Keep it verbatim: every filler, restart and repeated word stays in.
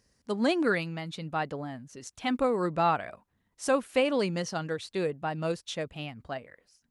The lingering mentioned by Dell'Enz is tempo rubato, so fatally misunderstood by most Chopin players.